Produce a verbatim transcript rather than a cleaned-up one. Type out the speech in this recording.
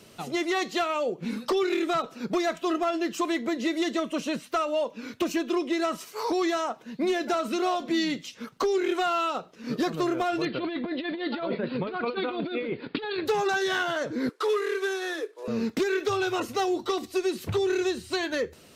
Nie wiedział! Kurwa! Bo jak normalny człowiek będzie wiedział, co się stało, to się drugi raz w chuja nie da zrobić! Kurwa! Jak normalny człowiek będzie wiedział, dlaczego wy... Pierdolę je! Kurwy! Pierdolę was naukowcy, wy skurwysyny!